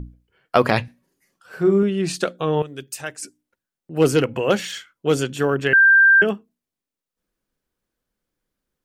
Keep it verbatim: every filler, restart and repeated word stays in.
Okay. Who used to own the Texas? Was it a Bush? Was it George A?